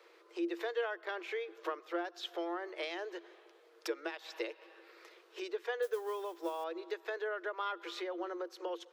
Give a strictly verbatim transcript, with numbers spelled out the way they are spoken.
He defended our country from threats, foreign and domestic. He defended the rule of law, and he defended our democracy at one of its most